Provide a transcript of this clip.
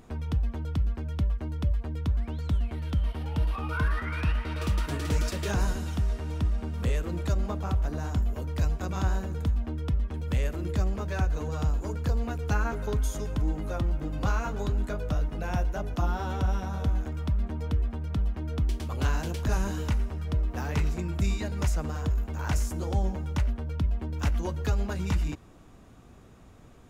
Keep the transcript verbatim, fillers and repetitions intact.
Kung may tiyaga, meron kang mapapala. Huwag kang tamad, meron kang magagawa. Huwag kang matakot, subukang bumangon kapag nadapa. Mangarap ka, dahil hindi yan masama. Taas noo, at huwag kang mahihi.